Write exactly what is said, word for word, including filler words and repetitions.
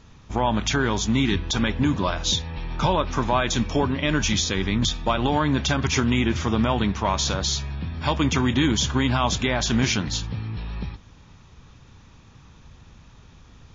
raw materials needed to make new glass. Cullet provides important energy savings by lowering the temperature needed for the melting process, helping to reduce greenhouse gas emissions.